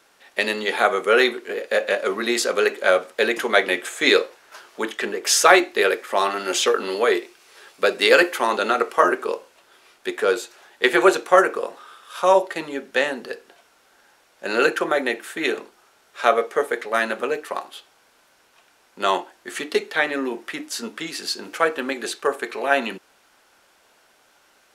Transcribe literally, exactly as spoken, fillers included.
And then you have a very a, a release of, ele of electromagnetic field, which can excite the electron in a certain way. But the electrons are not a particle, because if it was a particle, how can you bend it? An electromagnetic field have a perfect line of electrons. Now, if you take tiny little bits and pieces and try to make this perfect line,